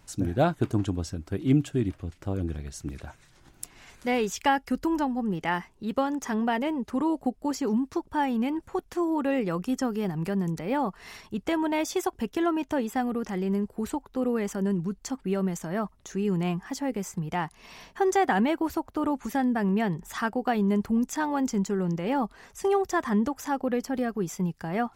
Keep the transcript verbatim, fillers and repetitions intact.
습니다. 네. 교통정보센터의 임초희 리포터 연결하겠습니다. 네, 이 시각 교통정보입니다. 이번 장마는 도로 곳곳이 움푹 파이는 포트홀을 여기저기에 남겼는데요. 이 때문에 시속 백 킬로미터 이상으로 달리는 고속도로에서는 무척 위험해서요. 주의 운행하셔야겠습니다. 현재 남해고속도로 부산 방면 사고가 있는 동창원 진출로인데요. 승용차 단독 사고를 처리하고 있으니까요.